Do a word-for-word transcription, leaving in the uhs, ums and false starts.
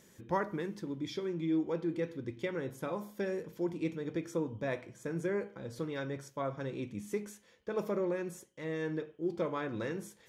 Department will be showing you what you get with the camera itself. uh, forty-eight megapixel back sensor, uh, Sony I M X five eighty-six, telephoto lens and ultra wide lens.